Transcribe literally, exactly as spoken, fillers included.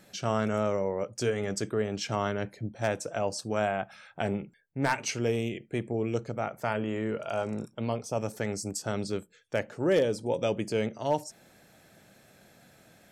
China or doing a degree in China compared to elsewhere. And naturally, people look at that value um, amongst other things in terms of their careers, what they'll be doing after.